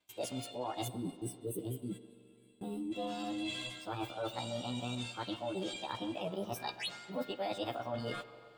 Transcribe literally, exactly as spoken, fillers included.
Stations for S D is with S D. And um, so I have a Earth Lightning, and then I think Holy, I think everybody has like, most people actually have a Holy